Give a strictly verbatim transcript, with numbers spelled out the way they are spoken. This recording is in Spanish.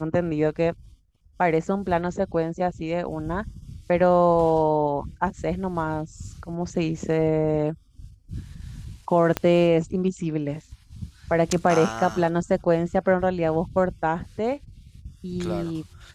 entendido que parece un plano secuencia así de una, pero haces nomás, ¿cómo se dice? Cortes invisibles para que parezca Ah, plano secuencia, pero en realidad vos cortaste claro. y